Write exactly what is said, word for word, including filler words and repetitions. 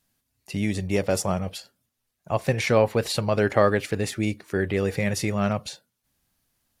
to use in D F S lineups. I'll finish off with some other targets for this week for daily fantasy lineups.